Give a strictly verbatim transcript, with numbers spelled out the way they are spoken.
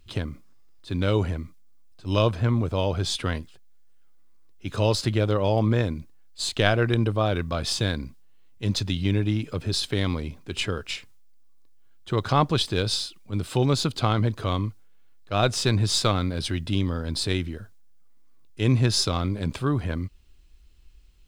him, to know him, to love him with all his strength. He calls together all men, scattered and divided by sin, into the unity of his family, the church. To accomplish this, when the fullness of time had come, God sent his Son as Redeemer and Savior. In his Son and through him,